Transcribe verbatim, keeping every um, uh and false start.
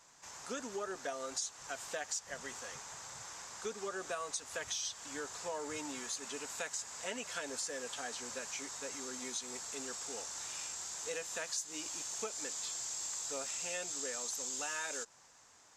Good water balance affects everything. Good water balance affects your chlorine usage. It affects any kind of sanitizer that you, that you are using in your pool. It affects the equipment, the handrails, the ladder.